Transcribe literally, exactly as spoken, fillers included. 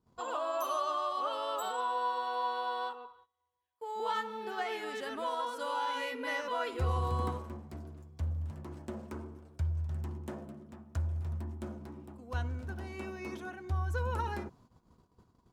Cuando eu gemoso aí me voy yo. Quando eu